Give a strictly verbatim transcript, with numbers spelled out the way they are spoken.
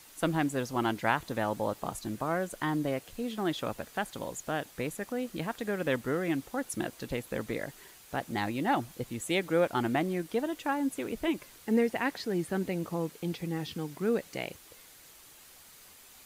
Sometimes there's one on draft available at Boston bars, and they occasionally show up at festivals, but basically, you have to go to their brewery in Portsmouth to taste their beer. But now you know. If you see a Gruit on a menu, give it a try and see what you think. And there's actually something called International Gruit Day.